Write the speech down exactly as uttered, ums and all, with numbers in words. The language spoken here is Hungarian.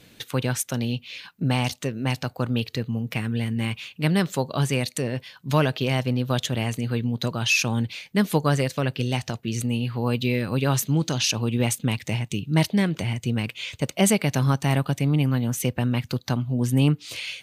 fogyasztani, mert, mert akkor még több munkám lenne. Engem nem fog azért valaki elvinni vacsorázni, hogy mutogasson. Nem fog azért valaki letapizni, hogy, hogy azt mutassa, hogy ő ezt megteheti, mert nem teheti meg. Tehát ezeket a határokat én mindig nagyon szépen meg tudtam húzni,